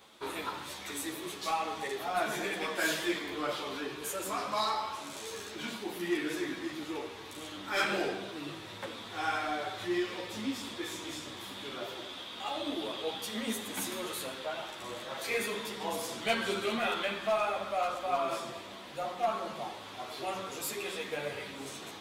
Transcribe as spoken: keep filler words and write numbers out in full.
C'est fou, je parle au téléphone. Ah, c'est une mentalité qui doit changer. Ça, moi, moi, juste pour finir, je sais que je dis toujours un mot. Euh, tu es optimiste ou pessimiste pour le futur de l'Afrique? Ah ou optimiste, sinon je ne serais pas là. Très optimiste. Même de demain, même pas, pas, pas dans pas longtemps. Moi, je sais que j'ai galéré beaucoup.